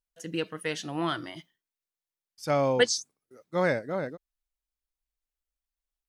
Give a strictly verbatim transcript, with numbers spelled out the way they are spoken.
to be a professional woman. So, but, go ahead, go ahead. Go.